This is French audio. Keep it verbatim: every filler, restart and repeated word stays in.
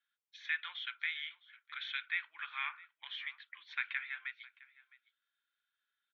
C'est dans ce pays que se déroulera ensuite toute sa carrière médicale.